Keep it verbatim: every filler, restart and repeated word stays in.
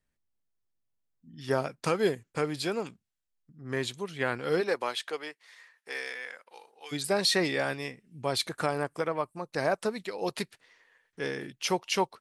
Ya tabii tabii canım, mecbur yani, öyle başka bir e, o o yüzden şey yani, başka kaynaklara bakmak da, ya tabii ki o tip e, çok çok